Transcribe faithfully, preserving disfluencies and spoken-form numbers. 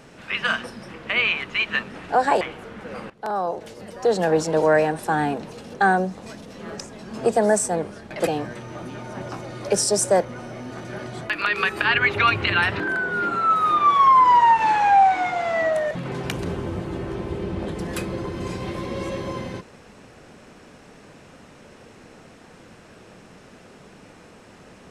Lisa, hey, it's Ethan. Oh, hi. Oh, there's no reason to worry. I'm fine. Um, Ethan, listen. It's just that... My, my battery's going dead. I have to...